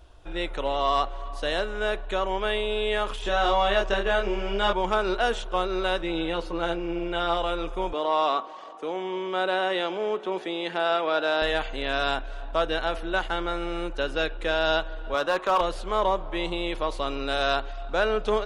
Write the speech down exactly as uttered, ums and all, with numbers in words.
ذكرى سيذكر من يخشى ويتجنبها الأشقى الذي يصلى النار الكبرى ثم لا يموت فيها ولا يحيا قد أفلح من تزكى وذكر اسم ربه فصلى بل